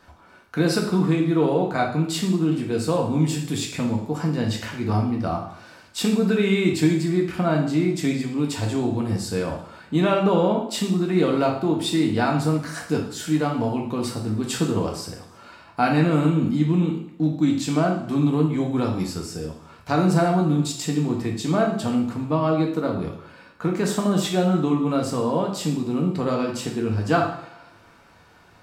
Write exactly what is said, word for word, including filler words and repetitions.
그래서 그 회비로 가끔 친구들 집에서 음식도 시켜 먹고 한 잔씩 하기도 합니다. 친구들이 저희 집이 편한지 저희 집으로 자주 오곤 했어요. 이날도 친구들이 연락도 없이 양손 가득 술이랑 먹을 걸 사들고 쳐들어왔어요. 아내는 입은 웃고 있지만 눈으로는 욕을 하고 있었어요. 다른 사람은 눈치채지 못했지만 저는 금방 알겠더라고요. 그렇게 서너 시간을 놀고 나서 친구들은 돌아갈 채비를 하자